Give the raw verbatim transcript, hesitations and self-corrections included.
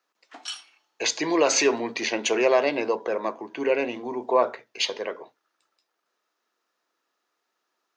Estimulazio multisentsorialaren edo permakulturaren ingurukoak, esaterako.